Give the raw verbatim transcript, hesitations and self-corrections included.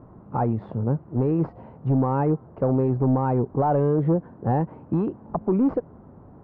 a isso, né? Mês de maio, que é o mês do maio laranja, né? E a polícia